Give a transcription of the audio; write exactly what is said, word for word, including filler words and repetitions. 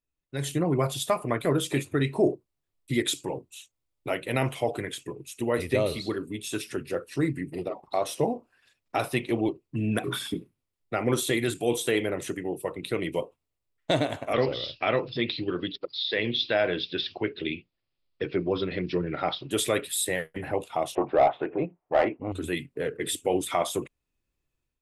Next, you know, we watch the stuff. I'm like, yo, this kid's pretty cool. He explodes. Like, and I'm talking explodes. Do I he think does. he would have reached this trajectory without Pasto? I think it would not. Now, I'm going to say this bold statement. I'm sure people will fucking kill me, but I don't right. I don't think he would have reached the same status this quickly if it wasn't him joining the Hostile. Just like Sam helped Hostile drastically, right? Because mm-hmm. they uh, exposed Hostile